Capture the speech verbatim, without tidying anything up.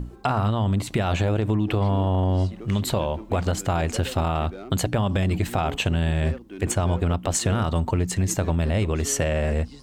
Ah no, mi dispiace, avrei voluto, non so, guarda Styles e fa, non sappiamo bene di che farcene, pensavamo che un appassionato, un collezionista come lei volesse